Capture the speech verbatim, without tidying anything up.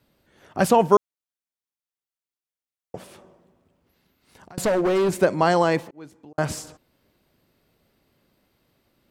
I saw versions of myself. I saw ways that my life was blessed